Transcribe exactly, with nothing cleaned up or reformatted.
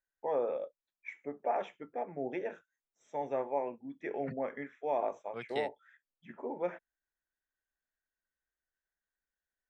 Heu, je peux pas je peux pas mourir sans avoir goûté au moins une fois à ça, tu OK. vois? Du coup, ouais,